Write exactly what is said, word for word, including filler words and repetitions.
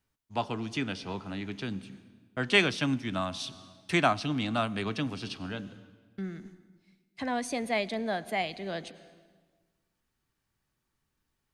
包括入境的时候可能一个证据。而这个证据呢，是退党声明呢，美国政府是承认的。嗯，看到现在真的在这个。